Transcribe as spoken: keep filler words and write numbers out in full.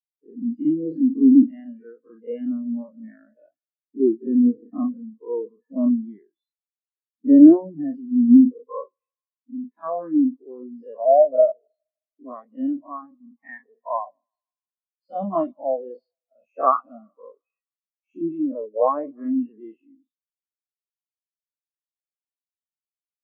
the continuous improvement manager for Danone North America, who has been with the company for over twenty years. Danone has a unique approach, empowering employees at all levels to identify and tackle problems. Some might call this a shotgun approach, shooting at a wide range of issues.